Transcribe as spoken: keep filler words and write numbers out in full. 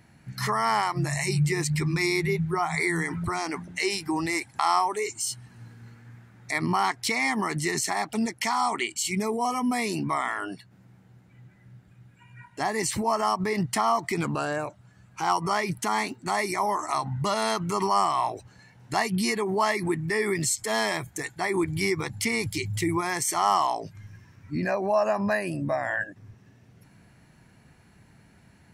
crime that he just committed right here in front of Eagle Nick Audits. And my camera just happened to caught it. You know what I mean, Vern? That is what I've been talking about. How they think they are above the law. They get away with doing stuff that they would give a ticket to us all. You know what I mean, Vern?